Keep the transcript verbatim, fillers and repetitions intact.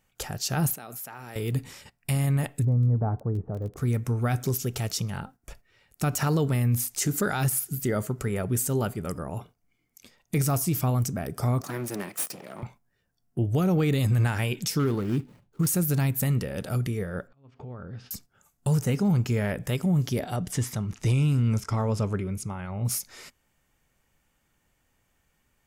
catch us outside. And then you're back where you started. Priya breathlessly catching up. Thatala wins, two for us, zero for Priya. We still love you though, girl. Exhausted, you fall into bed. Carl climbs in next to you. What a way to end the night, truly. Who says the night's ended? Oh dear. Oh, of course. Oh, they gonna get, they gonna get up to some things. Carl was overdoing smiles.